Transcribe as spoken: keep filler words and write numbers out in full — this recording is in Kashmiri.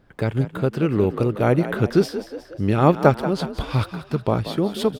کرنہٕ خٲطرٕ لوکل گاڑِ کھٔژٕس، مےٚ آو تتھ منٛز پھکھ تہٕ باسیوم سۄ